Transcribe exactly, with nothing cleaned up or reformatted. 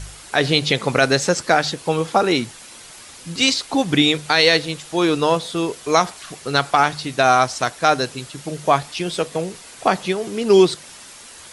A gente tinha comprado essas caixas, como eu falei. Descobrimos, aí a gente foi o nosso, lá na parte da sacada tem tipo um quartinho, só que é um quartinho minúsculo.